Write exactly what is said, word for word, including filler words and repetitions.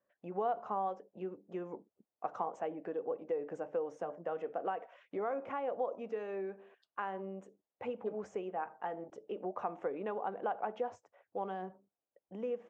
You work hard, you you I can't say you're good at what you do because I feel self-indulgent, but like you're okay at what you do, and people will see that and it will come through. You know what I mean? Like I just want to live